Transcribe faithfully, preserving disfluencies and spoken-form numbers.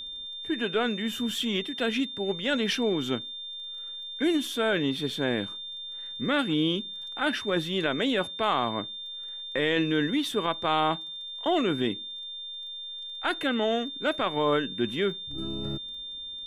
Tu te donnes du souci et tu t'agites pour bien des choses. Une seule nécessaire. Marie a choisi la meilleure part. Elle ne lui sera pas enlevée. Acclamons la parole de Dieu.